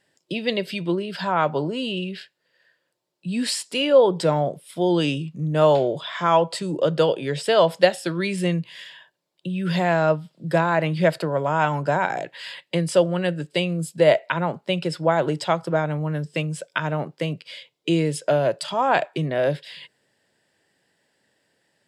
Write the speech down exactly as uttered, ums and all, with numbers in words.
even if you believe how I believe, you still don't fully know how to adult yourself. That's the reason you have God and you have to rely on God. And so one of the things that I don't think is widely talked about, and one of the things I don't think is uh, taught enough